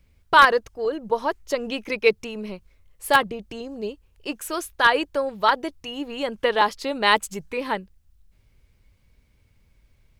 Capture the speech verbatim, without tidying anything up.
ਭਾਰਤ ਕੋਲ ਬਹੁਤ ਚੰਗੀ ਕ੍ਰਿਕਟ ਟੀਮ ਹੈ। ਸਾਡੀ ਟੀਮ ਨੇ ਇੱਕ ਸੌ ਸਤਾਈ ਤੋਂ ਵੱਧ ਟੀਵੀ ਅੰਤਰਰਾਸ਼ਟਰੀ ਮੈਚ ਜਿੱਤੇ ਹਨ।